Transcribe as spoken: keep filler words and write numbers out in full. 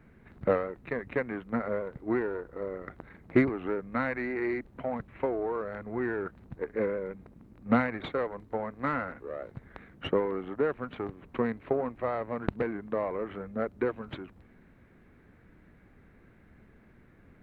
Uh, Kennedy's, uh, we're, uh, he was uh, ninety-eight point four, and we're uh, ninety-seven point nine. Right. So there's a difference of between four and five hundred million dollars, and that difference is